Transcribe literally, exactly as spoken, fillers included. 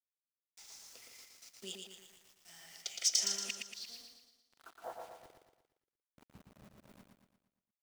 with uh, textiles.